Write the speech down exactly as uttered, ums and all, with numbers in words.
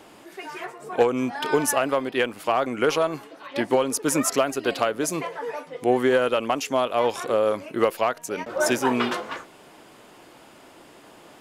und uns einfach mit ihren Fragen löchern. Die wollen es bis ins kleinste Detail wissen, wo wir dann manchmal auch äh, überfragt sind. Sie sind